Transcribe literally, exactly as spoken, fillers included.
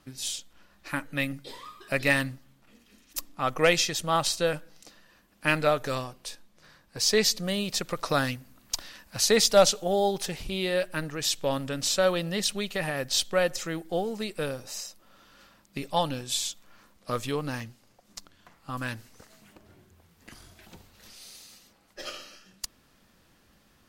is happening again. Our gracious Master and our God, assist me to proclaim. Assist us all to hear and respond, and so in this week ahead spread through all the earth the honours of your name. Amen.